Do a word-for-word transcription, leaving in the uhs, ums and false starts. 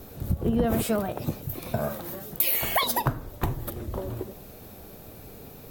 You ever show it?